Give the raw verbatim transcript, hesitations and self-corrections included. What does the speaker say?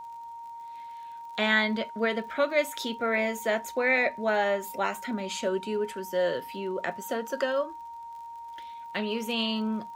And where the Progress Keeper is, that's where it was last time I showed you, which was a few episodes ago. I'm using